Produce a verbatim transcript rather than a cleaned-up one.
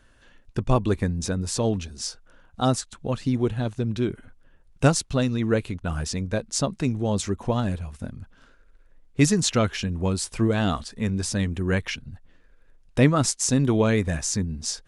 The publicans and the soldiers asked what he would have them do, thus plainly recognizing that something was required of them. His instruction was throughout in the same direction. They must send away their sins